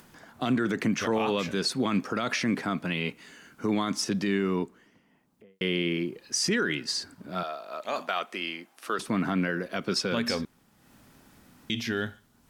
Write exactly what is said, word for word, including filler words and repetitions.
under the control of this one production company who wants to do a series uh, oh. about the first one hundred episodes. Like a major